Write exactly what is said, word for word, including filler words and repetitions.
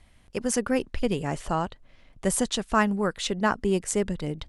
It was a great pity, I thought, that such a fine work should not be exhibited